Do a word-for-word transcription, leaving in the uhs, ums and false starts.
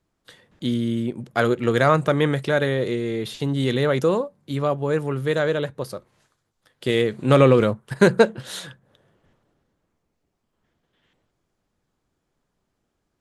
Y al- lograban también mezclar eh, eh, Shinji y el Eva y todo, iba a poder volver a ver a la esposa, que no lo logró.